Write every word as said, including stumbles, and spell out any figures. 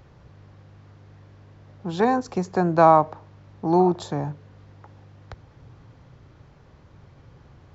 женский стендап лучшее